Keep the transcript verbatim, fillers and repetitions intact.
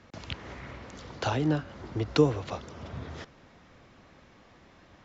тайна медового